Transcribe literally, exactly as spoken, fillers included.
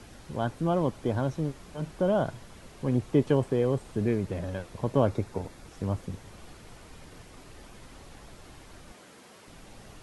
まあ、集まろうっていう話になったら、もう日程調整をするみたいなことは結構しますね。